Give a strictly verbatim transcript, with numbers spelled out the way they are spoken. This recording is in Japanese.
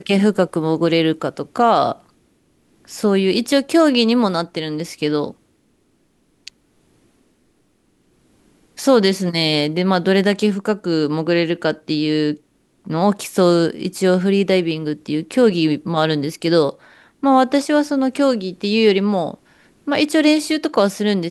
け深く潜れるかとか、そういう一応競技にもなってるんですけど、そうですね。で、まあ、どれだけ深く潜れるかっていうのを競う、一応フリーダイビングっていう競技もあるんですけど、まあ、私はその競技っていうよりも、まあ、一応練習とかはするんで